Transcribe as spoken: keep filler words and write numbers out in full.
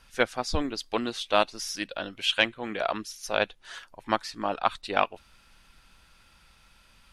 Verfassung des Bundesstaates sieht eine Beschränkung der Amtszeit auf maximal acht Jahre vor.